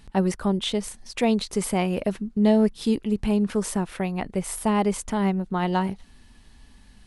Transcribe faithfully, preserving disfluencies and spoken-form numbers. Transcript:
I was conscious, strange to say, of no acutely painful suffering at this saddest time of my life.